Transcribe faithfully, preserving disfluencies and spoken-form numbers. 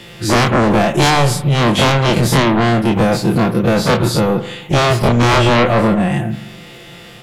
sample of that. Is, you know, John Lee can say one of the best, if not the best episode, is The Measure of a Man.